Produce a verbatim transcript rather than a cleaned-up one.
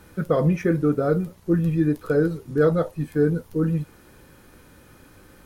Par Michel Dodane, Olivier Détraize, Bernard Tiphaine, Olivier